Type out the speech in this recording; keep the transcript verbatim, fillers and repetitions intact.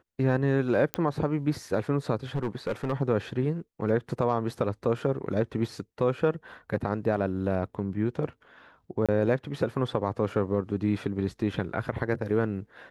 يعني لعبت مع اصحابي بيس ألفين وتسعتاشر وبيس ألفين وواحد وعشرين، ولعبت طبعا بيس تلتاشر، ولعبت بيس ستاشر كانت عندي على الكمبيوتر، ولعبت بيس ألفين وسبعتاشر برضو دي في البلاي ستيشن. اخر حاجه تقريبا